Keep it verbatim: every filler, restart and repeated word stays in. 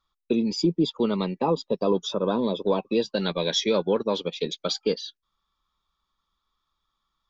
Principis fonamentals que cal observar en les guàrdies de navegació a bord dels vaixells pesquers.